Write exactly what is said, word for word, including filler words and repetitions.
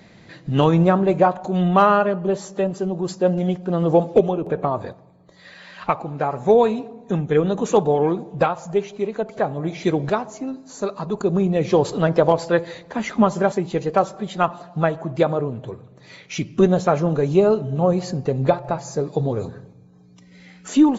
Noi ne-am legat cu mare blestem să nu gustăm nimic până nu vom omorî pe Pavel. Acum, dar voi, împreună cu soborul, dați de știre capitanului și rugați-l să-l aducă mâine jos înaintea voastră, ca și cum ați vrea să-i cercetați pricina mai cu deamăruntul. Și până să ajungă el, noi suntem gata să-l omorâm. Fiul